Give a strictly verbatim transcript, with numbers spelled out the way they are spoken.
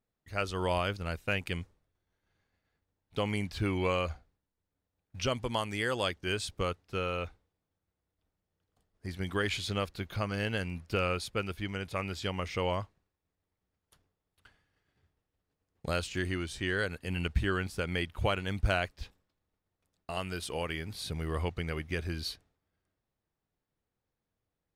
has arrived, and I thank him. Don't mean to uh, jump him on the air like this, but uh, he's been gracious enough to come in and uh, spend a few minutes on this Yom HaShoah. Last year he was here and in an appearance that made quite an impact on this audience, and we were hoping that we'd get his